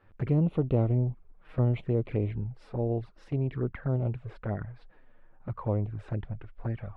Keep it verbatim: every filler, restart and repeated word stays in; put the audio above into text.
Again, for doubting, furnish the occasion, souls seeming to return unto the stars, according to the sentiment of Plato.